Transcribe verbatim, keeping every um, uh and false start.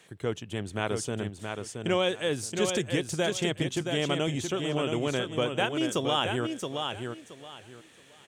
Your coach at James Madison. Coach at James Madison. You know, as, as you just know, to get to that championship game, I know you certainly wanted to win it, but that means a lot here. That means a lot here.